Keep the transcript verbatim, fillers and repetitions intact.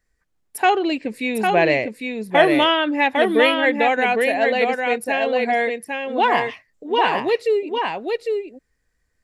Totally confused totally by that. Confused by her that. mom having her to bring her daughter out to L A to spend time with her. Why? Why? Why? What you? Why? What you?